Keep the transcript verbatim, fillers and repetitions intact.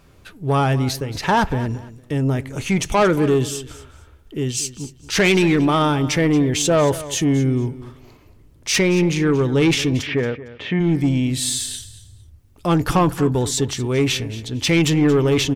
why these things happen. And like a huge part of it is is training your mind, training yourself to change your relationship to these uncomfortable situations, and changing your relationship